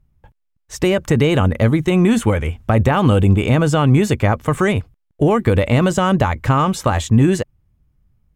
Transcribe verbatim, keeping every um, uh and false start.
Stay up to date on everything newsworthy by downloading the Amazon Music app for free or go to amazon dot com slash news.